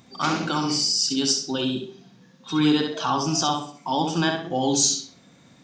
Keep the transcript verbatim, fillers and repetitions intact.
unconsciously created thousands of alternate worlds